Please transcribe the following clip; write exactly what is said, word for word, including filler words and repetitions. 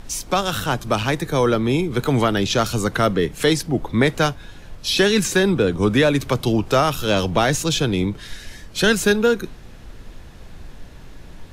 ספר אחת בהייטק העולמי, וכמובן האישה החזקה בפייסבוק, מטה, שריל סנדברג, הודיעה על התפטרותה אחרי ארבע עשרה שנים. שריל סנדברג